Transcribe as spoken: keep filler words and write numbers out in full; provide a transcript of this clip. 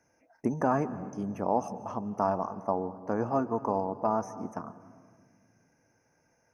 點解唔見咗紅磡大環道對開嗰個巴士站